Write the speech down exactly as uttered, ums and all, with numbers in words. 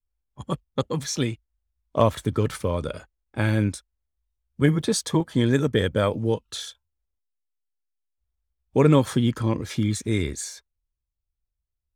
obviously after The Godfather. And we were just talking a little bit about what, what an offer you can't refuse is.